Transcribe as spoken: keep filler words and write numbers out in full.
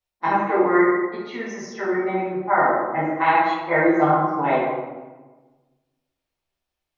Afterward, it chooses to remain apart as Ash carries on his way.